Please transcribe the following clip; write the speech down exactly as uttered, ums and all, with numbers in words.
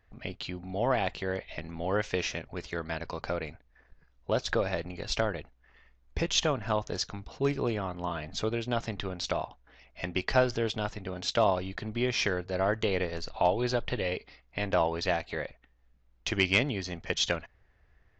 make you more accurate and more efficient with your medical coding. Let's go ahead and get started. Pitchstone Health is completely online, so there's nothing to install. And because there's nothing to install, you can be assured that our data is always up to date and always accurate. To begin using Pitchstone,